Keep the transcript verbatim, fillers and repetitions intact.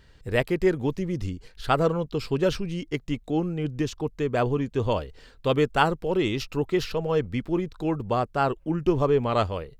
র‍্যাকেটের গতিবিধি সাধারণত সোজাসুজি একটি কোণ নির্দেশ করতে ব্যবহৃত হয়, তবে তারপরে স্ট্রোকের সময় বিপরীত কোর্ট বা তার উল্টোভাবে মারা হয়।